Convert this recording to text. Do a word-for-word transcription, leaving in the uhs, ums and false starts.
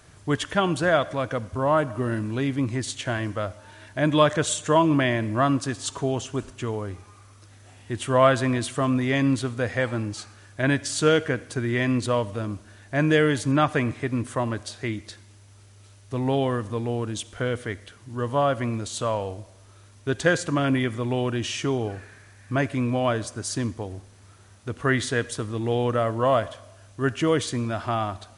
which comes out like a bridegroom leaving his chamber, and like a strong man runs its course with joy. Its rising is from the ends of the heavens, and its circuit to the ends of them, and there is nothing hidden from its heat. The law of the Lord is perfect, reviving the soul. The testimony of the Lord is sure, making wise the simple. The precepts of the Lord are right, rejoicing the heart.